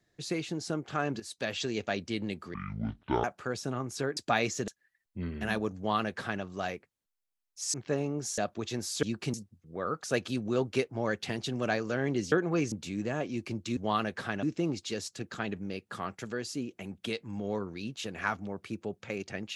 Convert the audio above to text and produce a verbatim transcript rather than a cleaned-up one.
conversation sometimes, especially if I didn't agree with that person on certain spice it, mm. and I would want to kind of like some things up, which in certain you can works like you will get more attention. What I learned is certain ways to do that. You can do want to kind of do things just to kind of make controversy and get more reach and have more people pay attention.